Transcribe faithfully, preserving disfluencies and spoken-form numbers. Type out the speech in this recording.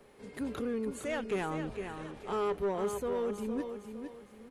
Grün sehr gern, aber so die Mütze